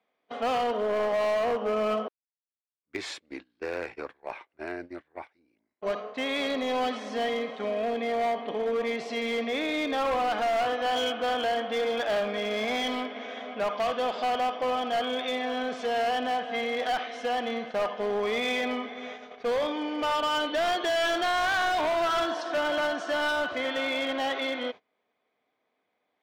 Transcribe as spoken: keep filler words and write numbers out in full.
فرغ بسم الله الرحمن الرحيم والتين والزيتون وطور سينين وهذا البلد الأمين لقد خلقنا الإنسان في أحسن تقويم ثم رددناه أسفل سافلين إلا